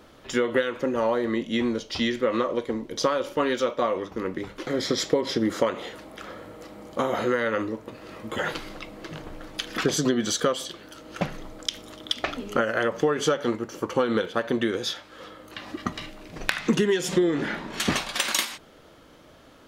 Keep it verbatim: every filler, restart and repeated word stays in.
do a grand finale of me eating this cheese, but I'm not looking, it's not as funny as I thought it was going to be. This is supposed to be funny. Oh man, I'm, okay. This is going to be disgusting. I, I got forty seconds for twenty minutes. I can do this. Give me a spoon.